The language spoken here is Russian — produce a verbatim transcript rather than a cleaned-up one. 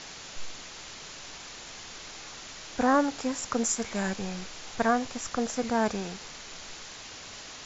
пранки с канцелярией пранки с канцелярией